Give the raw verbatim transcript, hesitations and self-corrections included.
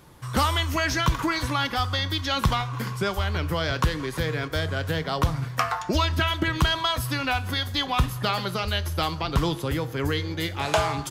Coming fresh and crisp like a baby just back. Say when them try a drink, me say them better take a one. Old time remember still that fifty-one stamp is the next stamp on the loose, so you feel ring the alarm.